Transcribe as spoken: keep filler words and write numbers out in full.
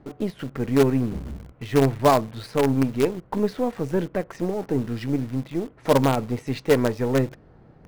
e Superiorinho. João Valdo São Miguel começou a fazer taximoto em dois mil e vinte e um, formado em sistemas elétricos